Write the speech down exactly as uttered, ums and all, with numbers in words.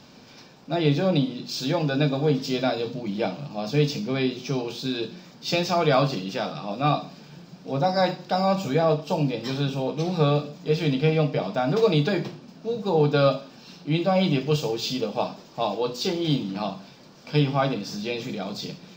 那也就是你使用的那个位阶那就不一样了哈，所以请各位就是先稍微了解一下了哈。那我大概刚刚主要重点就是说如何，也许你可以用表单。如果你对 Google 的云端硬碟不熟悉的话，哈，我建议你哈可以花一点时间去了解。